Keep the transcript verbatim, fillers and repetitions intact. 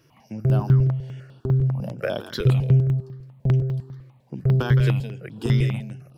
We're down. We're back to back to again.